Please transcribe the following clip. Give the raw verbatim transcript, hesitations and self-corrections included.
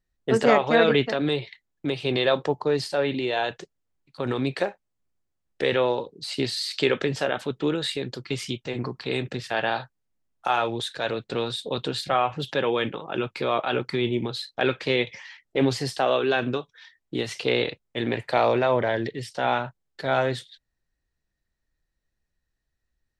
El O sea trabajo que de ahorita, ahorita me, me genera un poco de estabilidad económica, pero si es- quiero pensar a futuro, siento que sí tengo que empezar a, a buscar otros, otros trabajos, pero bueno, a lo que va- a lo que vinimos, a lo que hemos estado hablando, y es que el mercado laboral está cada vez